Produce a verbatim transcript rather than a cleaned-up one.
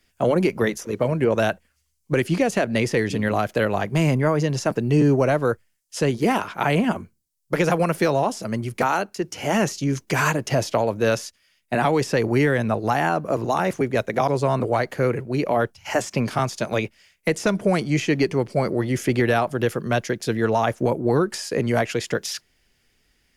I want to get great sleep. I want to do all that. But if you guys have naysayers in your life that are like, man, you're always into something new, whatever, say, yeah, I am, because I want to feel awesome. And you've got to test. You've got to test all of this. And I always say we are in the lab of life. We've got the goggles on, the white coat, and we are testing constantly. At some point, you should get to a point where you figured out for different metrics of your life what works, and you actually start